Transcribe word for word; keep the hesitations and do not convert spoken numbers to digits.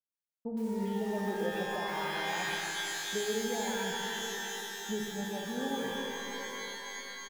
พรุ่งนี้เป็นวันหยุดเลยค่ะจ๋ารู้หรือยังหยุดวันอะไรด้วย